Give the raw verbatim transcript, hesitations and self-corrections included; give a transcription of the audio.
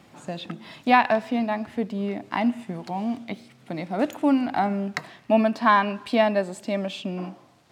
Sehr schön. Ja, äh, vielen Dank für die Einführung. Ich bin Eva Wittkuhn, ähm, momentan P I A in der systemischen